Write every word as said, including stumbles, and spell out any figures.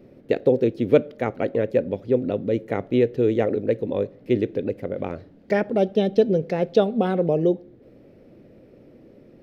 แต่ตรงตัวชีวิตการปฏิญาณจัดบอกย่อมดำใบกาเปียเธออย่างอื่นได้ก็มอยกิริบตึกได้ขับไปบ้านการปฏิญาณจัดหนึ่งการจ้องบ้านระบอบลูก